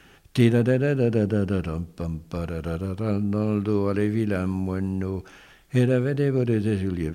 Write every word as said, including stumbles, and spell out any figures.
Arnoldo Alevilla Moineau, et la vedeva de Juliet.